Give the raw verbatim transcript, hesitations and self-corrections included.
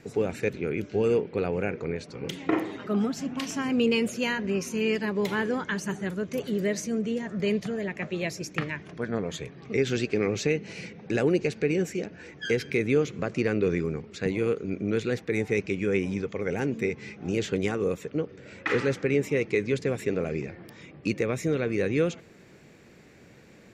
puedo hacer yo y puedo colaborar con esto, ¿no? ¿Cómo se pasa, Eminencia, de ser abogado a sacerdote y verse un día dentro de la Capilla Sixtina? Pues no lo sé, eso sí que no lo sé. La única experiencia es que Dios va tirando de uno. O sea, yo no es la experiencia de que yo he ido por delante, ni he soñado hacer, no, es la experiencia de que Dios te va haciendo la vida. Y te va haciendo la vida Dios